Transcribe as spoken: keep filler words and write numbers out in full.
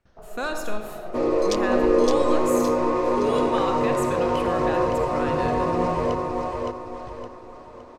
First off, we have Wallace or Marcus, but not sure about his private.